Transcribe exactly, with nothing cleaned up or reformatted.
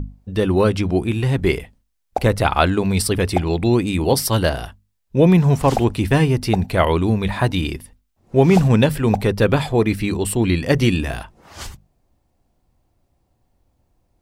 أدى الواجب إلا به، كتعلم صفة الوضوء والصلاة، ومنه فرض كفاية كعلوم الحديث، ومنه نفل كالتبحر في أصول الأدلة.